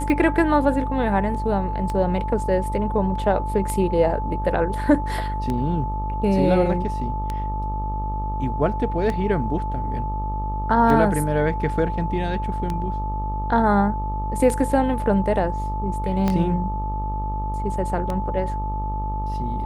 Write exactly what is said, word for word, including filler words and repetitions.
Es que creo que es más fácil como viajar en Sudam- en Sudamérica. Ustedes tienen como mucha flexibilidad, literal. Sí, sí, la verdad que que... sí. Igual te puedes ir en bus también. Yo la Ah, s- primera vez que fui a Argentina, de hecho, fui en bus. ajá. Sí, es que están en fronteras. Y Sí, tienen... Sí, se salvan por eso. sí.